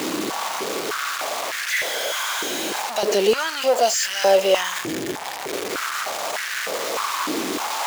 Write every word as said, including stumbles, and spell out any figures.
Батальон Югославия.